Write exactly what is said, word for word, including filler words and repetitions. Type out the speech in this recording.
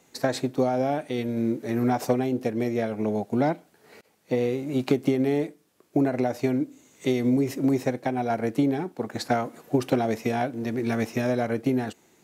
Está situada en, en una zona intermedia del globo ocular eh, y que tiene una relación eh, muy, muy cercana a la retina, porque está justo en la vecindad de, en la vecindad de la retina.